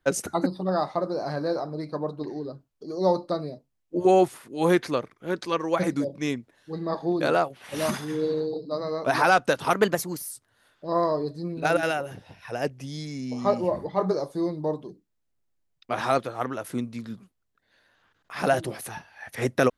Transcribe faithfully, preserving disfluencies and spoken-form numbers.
أست... عايز اتفرج على الحرب الاهليه الامريكا برضو، الاولى الاولى والثانيه. ووف وهتلر، هتلر واحد واثنين. يا والمغول. لهوي. يا لهوي. لا لا لا لا. الحلقة بتاعت حرب البسوس. اه يا دين لا النبي. لا لا لا الحلقات وح- دي. وحرب الافيون برضو. الحلقة بتاعت حرب الألفين دي حلقة تحفة في حتة